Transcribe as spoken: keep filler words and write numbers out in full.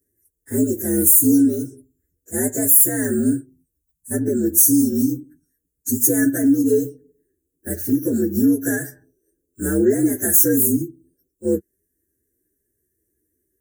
Ange kansiime taata Saamu abbe Mukiibi Kikyampamire Patrick Mujuuka Maulana Kasozi